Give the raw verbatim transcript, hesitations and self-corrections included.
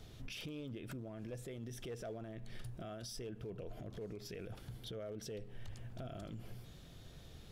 change if you want. Let's say in this case I want to uh, sale total or total sale, so I will say um,